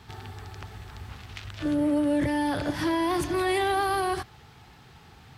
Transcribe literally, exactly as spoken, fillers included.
Ura hazmaya